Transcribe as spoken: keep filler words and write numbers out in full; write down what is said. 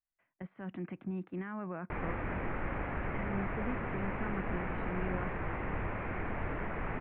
a certain technique in our workflow. And for this trauma connection, you are